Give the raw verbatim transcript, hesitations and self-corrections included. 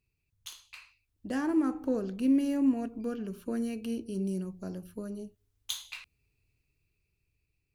Dano mapol gimiyo mot bot lupwonyegi i nino pa lupwonye.